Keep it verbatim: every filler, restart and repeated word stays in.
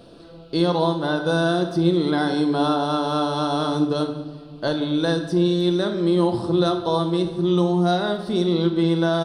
إرم ذات العماد التي لم يخلق مثلها في البلاد.